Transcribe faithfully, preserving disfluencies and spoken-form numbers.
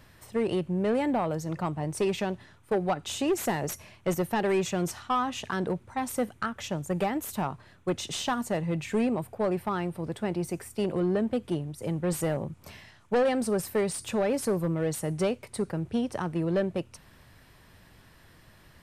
thirty-eight million dollars in compensation for what she says is the Federation's harsh and oppressive actions against her, which shattered her dream of qualifying for the twenty sixteen Olympic Games in Brazil. Williams was first choice over Marissa Dick to compete at the Olympic